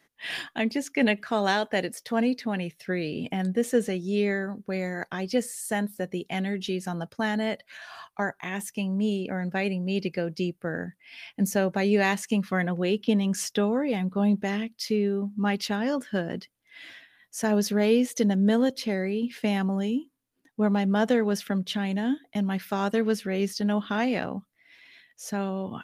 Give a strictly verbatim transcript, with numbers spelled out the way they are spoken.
I'm just gonna call out that it's twenty twenty-three, and this is a year where I just sense that the energies on the planet are asking me or inviting me to go deeper. And so by you asking for an awakening story, I'm going back to my childhood. So I was raised in a military family where my mother was from China and my father was raised in Ohio. So